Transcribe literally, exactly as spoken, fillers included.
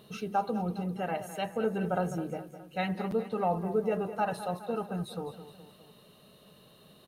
suscitato molto interesse è quello del Brasile, che ha introdotto l'obbligo di adottare software open source.